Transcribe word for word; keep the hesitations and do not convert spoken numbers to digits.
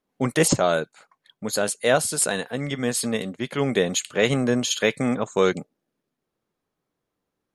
Und deshalb muss als Erstes eine angemessene Entwicklung der entsprechenden Strecken erfolgen.